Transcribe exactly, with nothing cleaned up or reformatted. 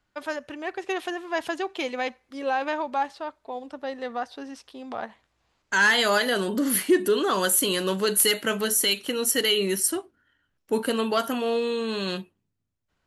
Vai fazer, a primeira coisa que ele vai fazer, vai fazer o quê? Ele vai ir lá e vai roubar a sua conta, vai levar suas skins embora. Ai, olha, eu não duvido, não. Assim, eu não vou dizer pra você que não serei isso, porque eu não boto a mão.